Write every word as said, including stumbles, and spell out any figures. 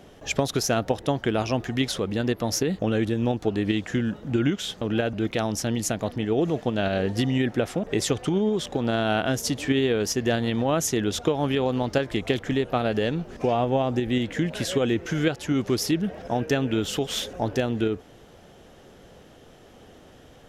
Je pense que c'est important que l'argent public soit bien dépensé. On a eu des demandes pour des véhicules de luxe, au-delà de quarante-cinq mille, cinquante mille euros, donc on a diminué le plafond. Et surtout, ce qu'on a institué ces derniers mois, c'est le score environnemental qui est calculé par l'ADEME pour avoir des véhicules qui soient les plus vertueux possibles en termes de sources, en termes de